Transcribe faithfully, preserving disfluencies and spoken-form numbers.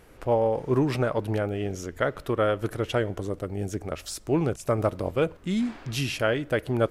po różne odmiany języka, które wykraczają poza ten język nasz wspólny, standardowy i dzisiaj takim